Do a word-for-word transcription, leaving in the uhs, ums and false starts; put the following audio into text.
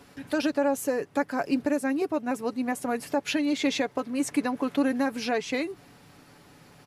To, że teraz taka impreza nie pod nazwą Dni Miasta Malczuta przeniesie się pod Miejski Dom Kultury na wrzesień,